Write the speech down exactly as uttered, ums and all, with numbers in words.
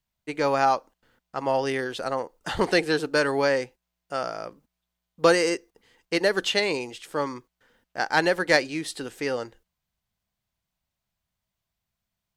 to go out, I'm all ears. I don't I don't think there's a better way. Uh, but it it never changed from, I never got used to the feeling.